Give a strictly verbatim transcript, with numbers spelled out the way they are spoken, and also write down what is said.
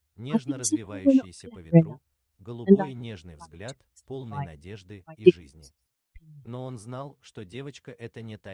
нежно развивающиеся по ветру, голубой нежный взгляд, полный надежды и жизни. Но он знал, что девочка — это не та